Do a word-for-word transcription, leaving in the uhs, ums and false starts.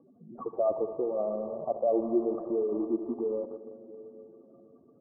Il faut faire attention à ne pas oublier donc les études